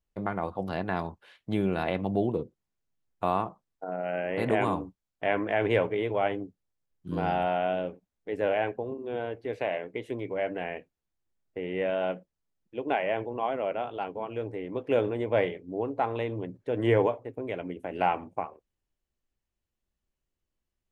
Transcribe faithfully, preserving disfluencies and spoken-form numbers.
em ban đầu không thể nào như là em mong muốn được đó. Đấy, thấy đúng em, không? Em em hiểu cái ý của anh. Ừ. Mà bây giờ em cũng uh, chia sẻ cái suy nghĩ của em này. Thì uh, lúc nãy em cũng nói rồi đó, làm công ăn lương thì mức lương nó như vậy, muốn tăng lên mình cho nhiều á thì có nghĩa là mình phải làm khoảng